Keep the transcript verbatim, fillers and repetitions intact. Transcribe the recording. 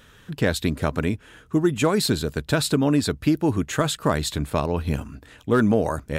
Broadcasting company who rejoices at the testimonies of people who trust Christ and follow Him. Learn more at